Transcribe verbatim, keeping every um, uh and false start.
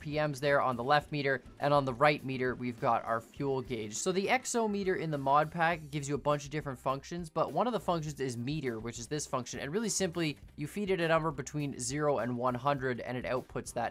P Ms there on the left meter, and on the right meter, we've got our fuel gauge. So the X O meter in the mod pack gives you a bunch of different functions, but one of the functions is meter, which is this function, and really simply, you feed it a number between zero and one hundred, and it outputs that